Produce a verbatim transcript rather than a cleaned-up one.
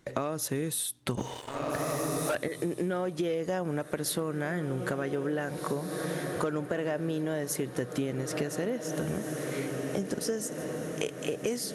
Haz esto. No llega una persona en un caballo blanco con un pergamino a decirte tienes que hacer esto, ¿no? Entonces, es